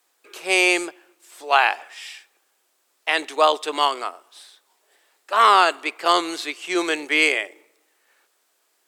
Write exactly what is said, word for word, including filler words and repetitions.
became flesh and dwelt among us. God becomes a human being.